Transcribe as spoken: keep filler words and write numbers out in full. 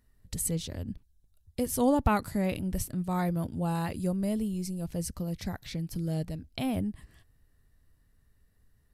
decision. It's all about creating this environment where you're merely using your physical attraction to lure them in,